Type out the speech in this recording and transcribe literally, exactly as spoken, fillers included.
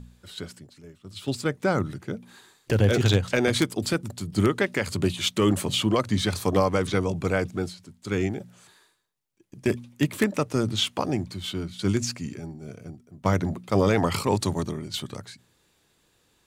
F zestien te leveren. Dat is volstrekt duidelijk, hè? Dat heeft hij gezegd. En hij zit ontzettend te druk. Hij krijgt een beetje steun van Sunak. Die zegt van, nou, wij zijn wel bereid mensen te trainen. De, ik vind dat de, de spanning tussen Zelensky en, uh, en Biden kan alleen maar groter worden door dit soort acties.